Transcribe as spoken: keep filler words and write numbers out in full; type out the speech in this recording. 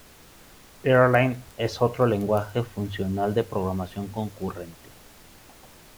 Erlang es otro lenguaje funcional de programación concurrente.